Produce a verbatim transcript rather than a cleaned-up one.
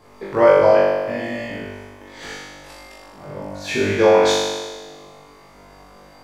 bright light. I'm sure you don't want to